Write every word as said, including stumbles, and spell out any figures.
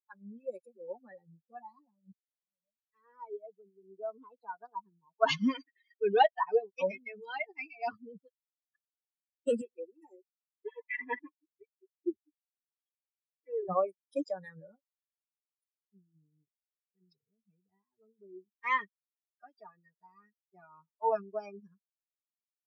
Phần với lại cái đũa mà làm quá đá là à vậy mình mình gom hai trò đó lại thành một quá. Mình mới tạo ra một cái trò chơi mới thấy hay không? Đúng rồi. Rồi cái trò nào nữa? Ừ, mình nghĩ thảy đá bắn bi. À có trò nào ta? Trò ô ăn quan hả?